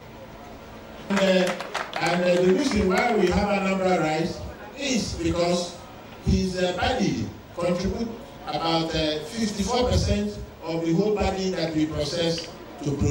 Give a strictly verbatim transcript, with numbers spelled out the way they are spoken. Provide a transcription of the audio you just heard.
And, uh, and uh, the reason why we have Anambra Rise is because his uh, body contributes about uh, fifty-four percent of the whole body that we process to produce.